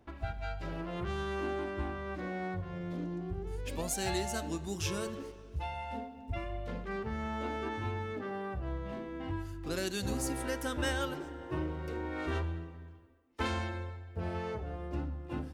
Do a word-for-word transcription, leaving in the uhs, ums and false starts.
Je pensais les arbres bourgeonnent. Près de nous sifflait un merle.